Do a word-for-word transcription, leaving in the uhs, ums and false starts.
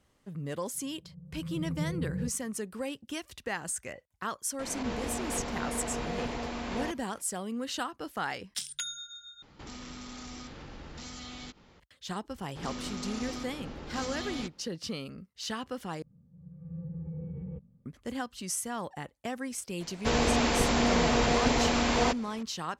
Middle seat? Picking a vendor who sends a great gift basket? Outsourcing business tasks you hate? What about selling with Shopify? Shopify helps you do your thing, however you cha-ching. Shopify that helps you sell at every stage of your business. From the launch your online shop